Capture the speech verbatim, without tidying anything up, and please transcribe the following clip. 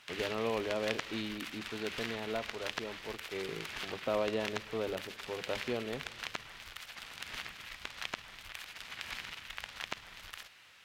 pues ya no lo volví a ver y, y pues yo tenía la apuración porque como estaba ya en esto de las exportaciones,